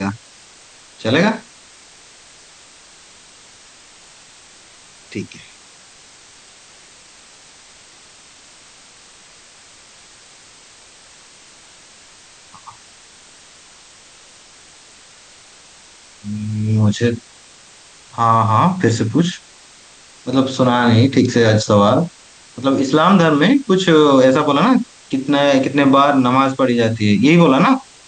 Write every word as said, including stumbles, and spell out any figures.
चलेगा? ठीक है। मुझे, हाँ हाँ फिर से पूछ। मतलब सुना नहीं ठीक से आज सवाल। मतलब इस्लाम धर्म में कुछ ऐसा बोला ना, कितने कितने बार नमाज पढ़ी जाती है, यही बोला ना?